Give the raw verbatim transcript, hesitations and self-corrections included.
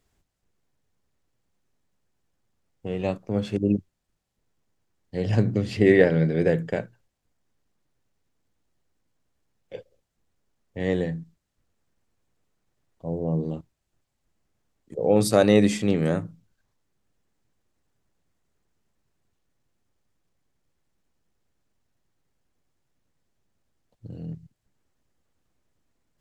Neyle aklıma şey, neyle aklıma şey gelmedi bir dakika. Neyle? Allah Allah. On saniye düşüneyim ya. Hmm.